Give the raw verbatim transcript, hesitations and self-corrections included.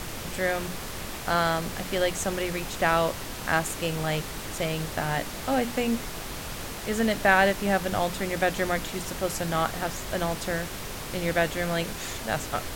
room. Um, I feel like somebody reached out asking, like, saying that, oh, I think, isn't it bad if you have an altar in your bedroom? Aren't you supposed to not have an altar in your bedroom? Like, that's not